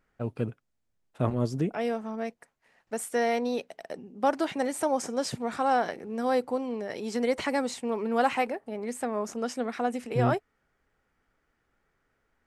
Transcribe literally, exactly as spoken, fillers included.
او كده. فاهم قصدي؟ ايوه فهمك. بس يعني برضو احنا لسه ما وصلناش في مرحله ان هو يكون يجنريت حاجه مش من من ولا حاجه، يعني لسه ما وصلناش للمرحله دي في الاي مم. اي.